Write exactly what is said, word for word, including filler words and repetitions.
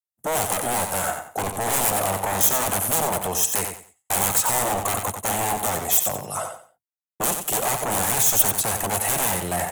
Puolta yötä, kun puhelu alkoi soida vimmatusti, Alex haluaa karkottaa minun toimistolla. Mikki, Aku ja Hessu säpsähtävät hereille